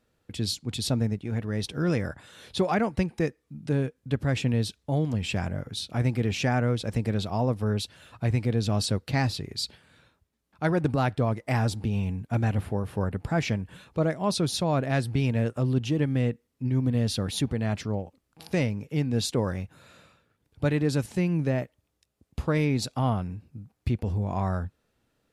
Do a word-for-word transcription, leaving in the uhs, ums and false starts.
which is which is something that you had raised earlier. So I don't think that the depression is only Shadow's. I think it is Shadow's. I think it is Oliver's. I think it is also Cassie's. I read The Black Dog as being a metaphor for a depression, but I also saw it as being a, a legitimate numinous or supernatural thing in this story. But it is a thing that preys on people who are